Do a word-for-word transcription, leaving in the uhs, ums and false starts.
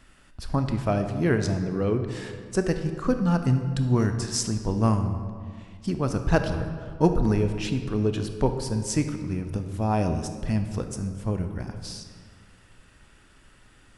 Twenty-five years on the road said that he could not endure to sleep alone. He was a peddler, openly of cheap religious books and secretly of the vilest pamphlets and photographs.